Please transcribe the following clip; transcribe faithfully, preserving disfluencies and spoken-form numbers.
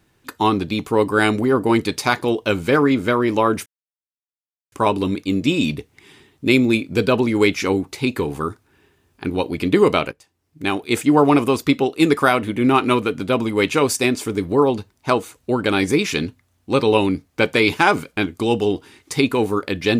On the D program, we are going to tackle a very, very large problem indeed, namely the W H O takeover and what we can do about it. Now, if you are one of those people in the crowd who do not know that the W H O stands for the World Health Organization, let alone that they have a global takeover agenda